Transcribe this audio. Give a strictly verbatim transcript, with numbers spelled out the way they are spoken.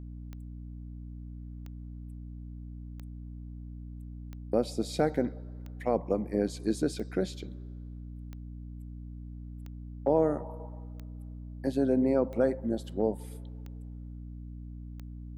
Thus the second problem is, is this a Christian? Or is it a Neoplatonist wolf